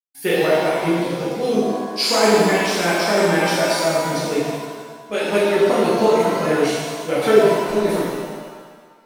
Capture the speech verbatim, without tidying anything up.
fit right back into the blue, try to match that, try to match that style defensively. But, but you're playing with totally different players, you know, totally different